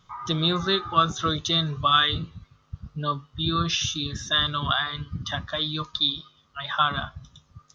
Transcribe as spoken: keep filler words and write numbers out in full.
The music was written by Nobuyoshi Sano and Takayuki Aihara.